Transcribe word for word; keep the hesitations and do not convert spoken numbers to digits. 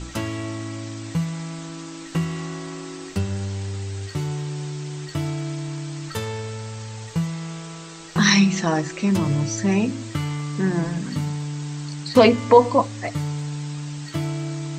Ay, ¿sabes qué? No, no sé. Mm, soy poco,